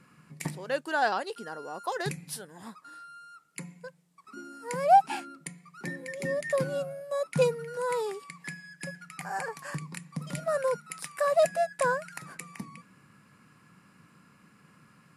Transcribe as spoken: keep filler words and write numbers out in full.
それくらい兄貴ならわかれっつうの。あれミュートになってない。あ、今の聞かれてた？